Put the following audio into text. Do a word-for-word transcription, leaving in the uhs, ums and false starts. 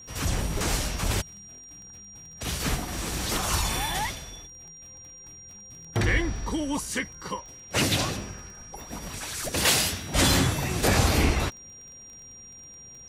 電光石火。